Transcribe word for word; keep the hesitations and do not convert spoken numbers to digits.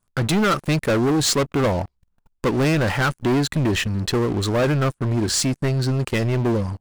I do not think I really slept at all, but lay in a half-dazed condition until it was light enough for me to see things in the canyon below.